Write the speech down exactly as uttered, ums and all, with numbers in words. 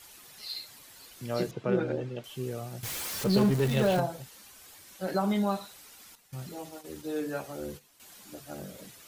Ouais, c'est pas euh, l'énergie. Ouais. Ça ils ont plus la, euh, leur mémoire, ouais. leur, de leur, euh, leur, euh,